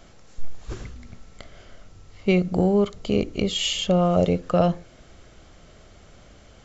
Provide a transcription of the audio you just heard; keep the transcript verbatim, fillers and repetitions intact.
фигурки из шарика